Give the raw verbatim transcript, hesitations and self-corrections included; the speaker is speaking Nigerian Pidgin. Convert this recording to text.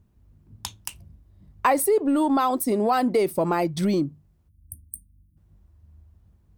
I see Blue Mountain one day for my dream.